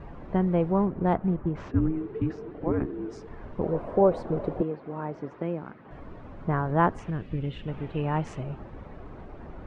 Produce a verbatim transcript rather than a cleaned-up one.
Then they won't let me be silly and peace and words, but will force me to be as wise as they are. Now that's not British liberty, I say.